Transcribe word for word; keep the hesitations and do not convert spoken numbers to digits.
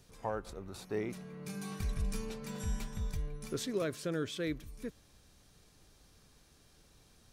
parts of the state. The Sea Life Center saved fifty